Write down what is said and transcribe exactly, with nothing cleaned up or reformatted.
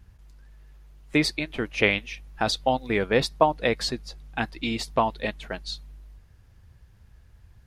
This interchange has only a westbound exit and eastbound entrance.